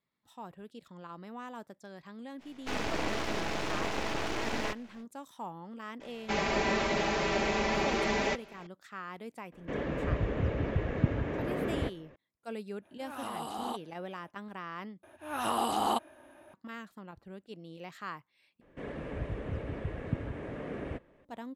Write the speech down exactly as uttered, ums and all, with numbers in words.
พอร์ตธุรกิจของเราไม่ว่าเราจะเจอทั้งเรื่องที่ดีและไม่ดีนะคะดังนั้นทั้งเจ้าของร้านเองและพนักงานควรจะให้บริการลูกค้าด้วยใจจริงๆค่ะข้อที่สี่กลยุทธ์เลือกสถานที่และเวลาตั้งร้านมากๆสำหรับธุรกิจนี้เลยค่ะปลาท่อง